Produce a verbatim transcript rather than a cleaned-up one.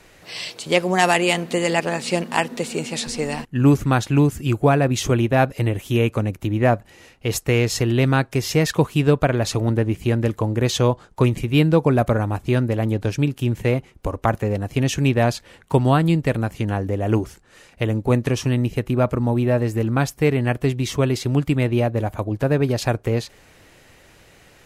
Sería como una variante de la relación arte-ciencia-sociedad. Luz más luz igual a visualidad, energía y conectividad. Este es el lema que se ha escogido para la segunda edición del Congreso, coincidiendo con la programación del año dos mil quince por parte de Naciones Unidas como Año Internacional de la Luz. El encuentro es una iniciativa promovida desde el Máster en Artes Visuales y Multimedia de la Facultad de Bellas Artes